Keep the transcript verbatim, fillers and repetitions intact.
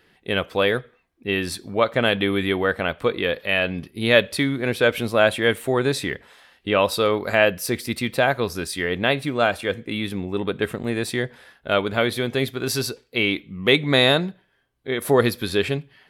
in a player is what can I do with you? Where can I put you? And he had two interceptions last year, had four this year. He also had sixty-two tackles this year. He had ninety-two last year. I think they used him a little bit differently this year uh, with how he's doing things. But this is a big man for his position.